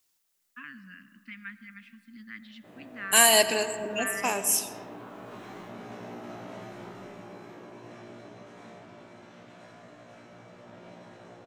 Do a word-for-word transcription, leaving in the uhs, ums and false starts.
casa, eu tenho mais, teria mais facilidade de cuidar. Ah, é pra ser mais Mas, fácil.